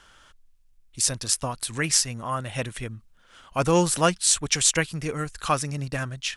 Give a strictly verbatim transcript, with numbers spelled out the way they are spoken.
He sent his thoughts racing on ahead of him. Are those lights which are striking the earth causing any damage?